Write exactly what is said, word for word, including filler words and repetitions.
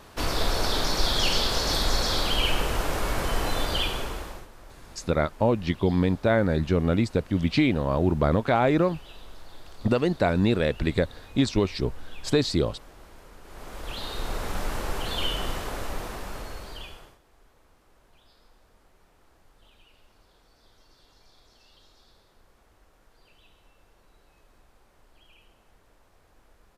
Oggi commentana il giornalista più vicino a Urbano Cairo, da vent'anni replica il suo show, stessi ospiti.